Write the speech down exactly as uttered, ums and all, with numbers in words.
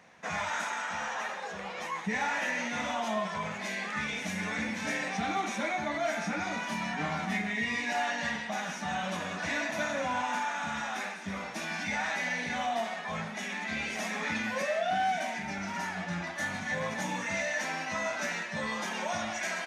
¿Qué haré yo por mi hijo? Salud, salud, papá, salud. Yo mi vida del pasado siempre guacho. ¿Qué haré yo por mi hijo? Yo muriendo de todo.